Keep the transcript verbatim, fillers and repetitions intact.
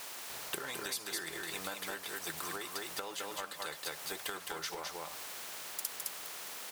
During this period, he mentored the great Belgian architect Victor Bourgeois.